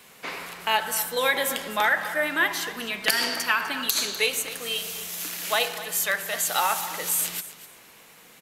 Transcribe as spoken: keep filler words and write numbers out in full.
Uh, this floor doesn't mark very much. When you're done tapping, you can basically wipe the surface off because